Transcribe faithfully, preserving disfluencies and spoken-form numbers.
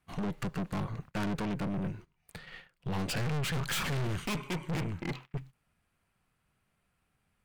Mutta tota, tää nyt oli tämmönen lanseerausjakso.